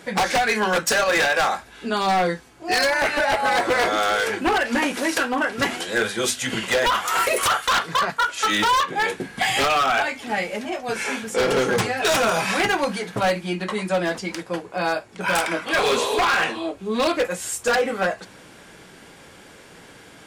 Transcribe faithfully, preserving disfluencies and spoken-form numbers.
I can't even retaliate, huh? No. Yeah. No. Not at me, please don't, not at me. It was your stupid game. Shit. Right. Okay, and that was Super Super Trivia. Whether we'll get to play it again depends on our technical uh, department. It was fun! Look at the state of it.